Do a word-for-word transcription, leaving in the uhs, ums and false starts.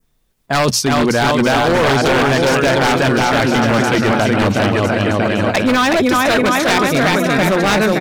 else that you would add to that, or is there a next step after tracking once they get that email? You know, I like to start with tracking because a lot of